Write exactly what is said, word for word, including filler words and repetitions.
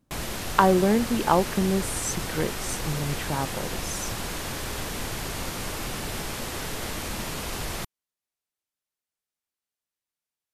I learned the alchemist's secrets in my travels.